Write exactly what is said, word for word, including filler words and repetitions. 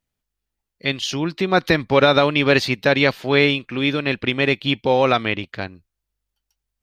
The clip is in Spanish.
En su última temporada universitaria fue incluido en el primer equipo All-American.